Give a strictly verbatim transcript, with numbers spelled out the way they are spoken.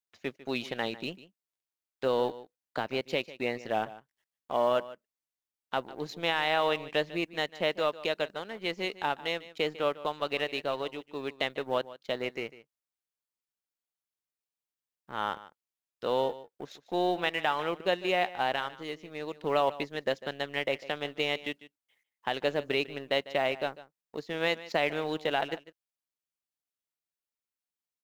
Fifth position आई थी, तो काफ़ी अच्छा एक्सपीरियंस रहा। और अब उसमें आया और इंटरेस्ट भी इतना अच्छा है, तो अब क्या करता हूँ ना, जैसे आपने चेस डॉट कॉम वगैरह देखा होगा जो कोविड टाइम पे बहुत चले थे। हाँ, तो उसको मैंने डाउनलोड कर लिया है आराम से। जैसे मेरे को थोड़ा ऑफिस में दस पंद्रह मिनट एक्स्ट्रा मिलते हैं, जो हल्का सा ब्रेक मिलता है चाय का, उसमें मैं साइड में वो चला लेता